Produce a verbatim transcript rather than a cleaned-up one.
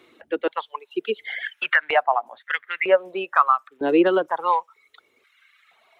de tots els municipis i també a Palamós. Però podríem dir que a la primavera i la tardor